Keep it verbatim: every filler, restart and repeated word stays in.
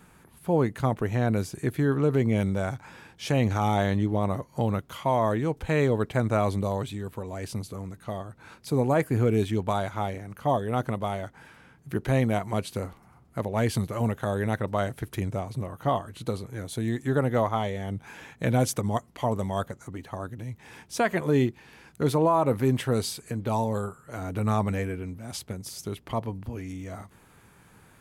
fully comprehend is if you're living in uh, Shanghai and you want to own a car, you'll pay over ten thousand dollars a year for a license to own the car. So the likelihood is you'll buy a high-end car. You're not going to buy a, if you're paying that much to have a license to own a car, you're not going to buy a fifteen thousand dollars car. It just doesn't, you know, so you're, you're going to go high-end, and that's the mar- part of the market they'll be targeting. Secondly, there's a lot of interest in dollar-denominated uh, investments. There's probably uh,